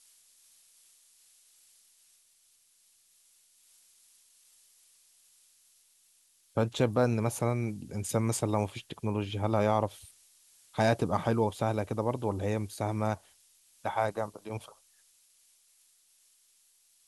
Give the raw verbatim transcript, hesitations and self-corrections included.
فانت شايف بقى ان مثلا الانسان مثلا لو مفيش تكنولوجيا هل هيعرف حياة تبقى حلوة وسهلة كده برضه، ولا هي مساهمة لحاجة مليون في